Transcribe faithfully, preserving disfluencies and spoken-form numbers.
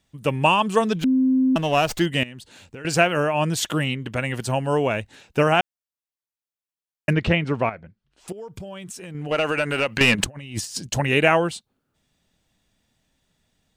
the moms are on the on the last two games. They're just having her on the screen, depending if it's home or away. They're having, and the Canes are vibing. Four points in whatever it ended up being, twenty, twenty-eight hours.